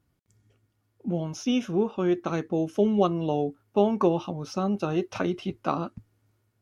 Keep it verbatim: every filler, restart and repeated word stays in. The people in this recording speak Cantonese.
黃師傅去大埔豐運路幫個後生仔睇跌打